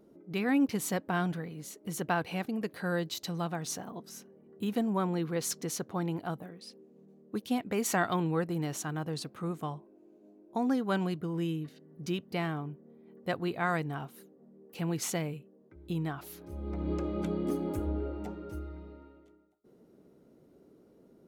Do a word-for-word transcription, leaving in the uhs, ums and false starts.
Daring to set boundaries is about having the courage to love ourselves, even when we risk disappointing others. We can't base our own worthiness on others' approval. Only when we believe, deep down, that we are enough, can we say, enough.